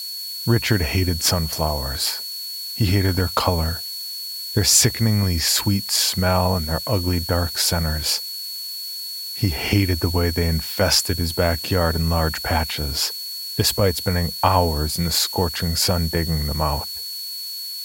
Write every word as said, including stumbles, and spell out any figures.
Richard hated sunflowers. He hated their color, their sickeningly sweet smell, and their ugly dark centers. He hated the way they infested his backyard in large patches, despite spending hours in the scorching sun digging them out.